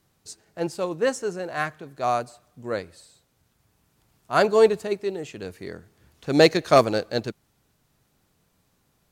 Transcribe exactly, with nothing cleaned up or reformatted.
And so this is an act of God's grace. I'm going to take the initiative here to make a covenant and to